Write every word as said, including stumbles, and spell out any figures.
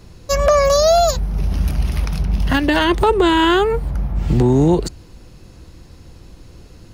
Yang beli. Ada apa, Bang? Bu,